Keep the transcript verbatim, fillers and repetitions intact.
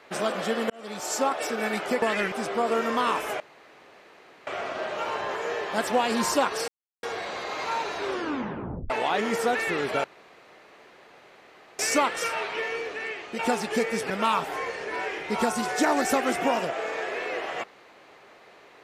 He's letting Jimmy know that he sucks, and then he kicked brother, his brother in the mouth. That's why he sucks. Why he sucks or is that? Sucks because he kicked his in the mouth. Because he's jealous of his brother.